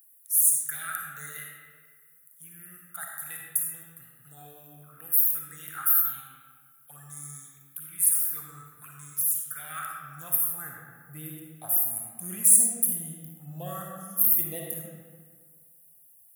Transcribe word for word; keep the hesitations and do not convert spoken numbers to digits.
Sikap de inu kakilen timok mau lofeme afi oni turis femu oni sika nyafwe be afi. Turisin ti ma fenetre